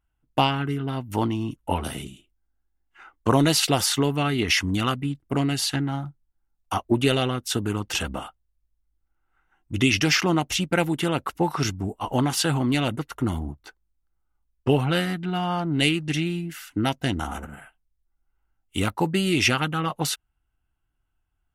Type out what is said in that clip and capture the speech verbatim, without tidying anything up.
pálila vonný olej. Pronesla slova, jež měla být pronesena, a udělala, co bylo třeba. Když došlo na přípravu těla k pohřbu a ona se ho měla dotknout, pohlédla nejdřív na tenar, jako by ji žádala o